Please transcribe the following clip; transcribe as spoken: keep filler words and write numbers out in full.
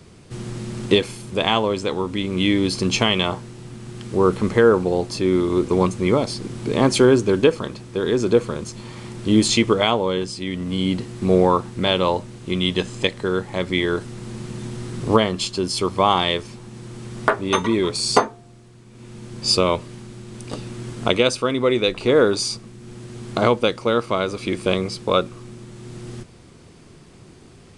if the alloys that were being used in China were comparable to the ones in the U S. The answer is they're different. There is a difference. You use cheaper alloys, you need more metal, you need a thicker, heavier wrench to survive the abuse. So, I guess for anybody that cares, I hope that clarifies a few things, but